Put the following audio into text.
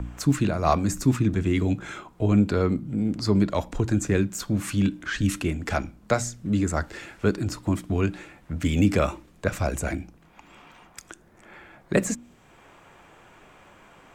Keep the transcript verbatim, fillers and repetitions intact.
zu viel Alarm ist, zu viel Bewegung und ähm, somit auch potenziell zu viel schiefgehen kann. Das, wie gesagt, wird in Zukunft wohl weniger der Fall sein. Letztes